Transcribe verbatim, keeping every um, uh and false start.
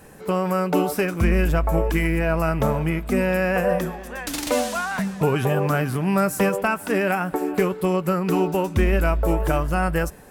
Tomando cerveja porque ela não me quer. Hoje é mais uma sexta-feira que eu tô dando bobeira por causa dessa